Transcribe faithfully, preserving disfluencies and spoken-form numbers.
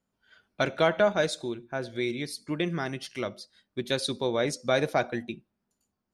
Arcata High School has various student-managed clubs which are supervised by the faculty.